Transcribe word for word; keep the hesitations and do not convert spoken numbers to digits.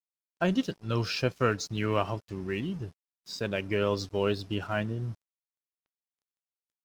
"I didn't know shepherds knew how to read," said a girl's voice behind him.